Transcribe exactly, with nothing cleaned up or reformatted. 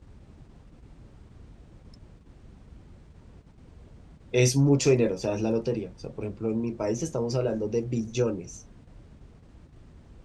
Es mucho dinero, o sea, es la lotería. O sea, por ejemplo, en mi país estamos hablando de billones.